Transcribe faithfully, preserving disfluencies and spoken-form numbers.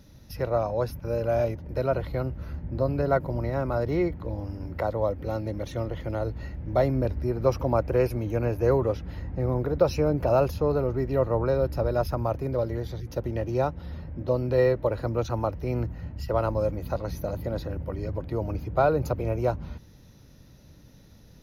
Sierra Oeste de la, de la región, donde la Comunidad de Madrid, con cargo al Plan de Inversión Regional, va a invertir dos coma tres millones de euros. En concreto ha sido en Cadalso de los Vidrios, Robledo, Chabela, San Martín de Valdiviesos y Chapinería, donde, por ejemplo, en San Martín se van a modernizar las instalaciones en el Polideportivo Municipal, en Chapinería